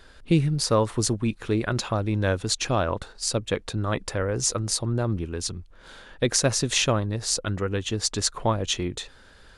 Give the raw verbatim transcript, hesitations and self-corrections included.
He himself was a weakly and highly nervous child, subject to night terrors and somnambulism, excessive shyness and religious disquietude.